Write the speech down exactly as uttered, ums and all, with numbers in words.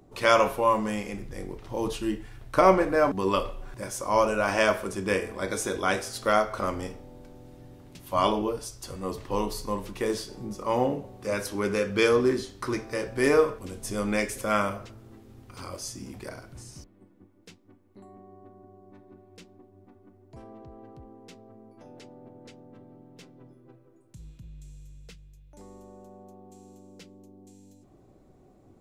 cattle farming, anything with poultry, comment down below. That's all that I have for today. Like I said, like, subscribe, comment, follow us, turn those post notifications on. That's where that bell is. Click that bell. But until next time, I'll see you guys.